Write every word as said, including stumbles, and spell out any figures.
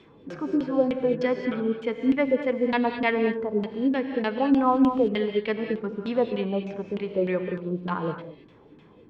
Discutibili progetti di iniziative che serviranno a creare un'alternativa e che avranno anche delle ricadute positive per il nostro territorio provinciale.